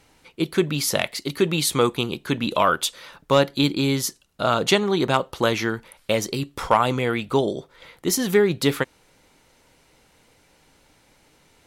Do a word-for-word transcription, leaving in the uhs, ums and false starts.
It could be sex, it could be smoking, it could be art, but it is uh, generally about pleasure as a primary goal. This is very different.